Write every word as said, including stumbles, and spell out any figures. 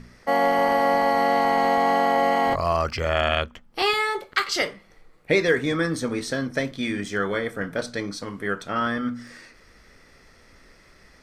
Project. And action. Hey there, humans, and we send thank yous your way for investing some of your time